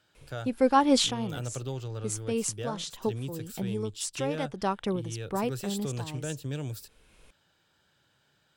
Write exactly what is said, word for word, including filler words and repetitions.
He forgot his shyness. His face flushed hopefully, and he looked straight at the doctor with his bright, earnest eyes.